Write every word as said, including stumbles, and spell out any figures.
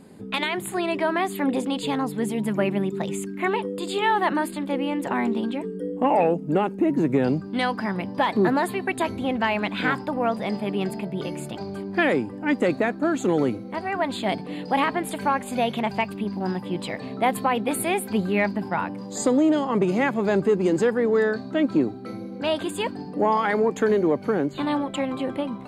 And I'm Selena Gomez from Disney Channel's Wizards of Waverly Place. Kermit, did you know that most amphibians are in danger? Uh-oh, not pigs again. No, Kermit, but hmm. unless we protect the environment, half the world's amphibians could be extinct. Hey, I take that personally. Everyone should. What happens to frogs today can affect people in the future. That's why this is the Year of the Frog. Selena, on behalf of amphibians everywhere, thank you. May I kiss you? Well, I won't turn into a prince. And I won't turn into a pig.